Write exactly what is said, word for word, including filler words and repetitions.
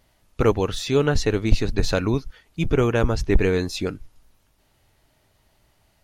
Proporciona servicios de salud y programas de prevención.